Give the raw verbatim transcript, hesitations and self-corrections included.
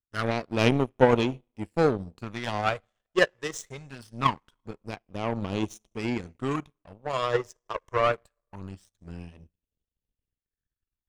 Thou art lame of body, deformed to the eye, yet this hinders not but that thou mayst be a good, a wise, upright, honest man.